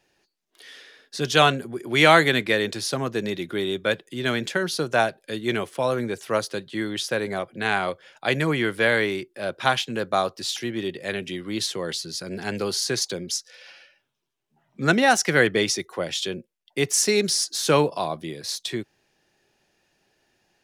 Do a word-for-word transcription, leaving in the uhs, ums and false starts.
So, John, w- we are going to get into some of the nitty gritty, but you know, in terms of that, uh, you know, following the thrust that you're setting up now, I know you're very uh, passionate about distributed energy resources and and those systems. Let me ask a very basic question. It seems so obvious to